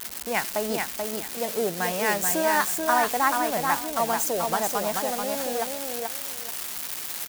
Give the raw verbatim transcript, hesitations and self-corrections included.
เนี่ยไปหยิบไปหยิบอย่างอื่นไหมอ่ะเสื้ออะไรก็ได้ที่เหมือนแบบเอามาสวมมาแต่ตอนนี้คือมันไม่มี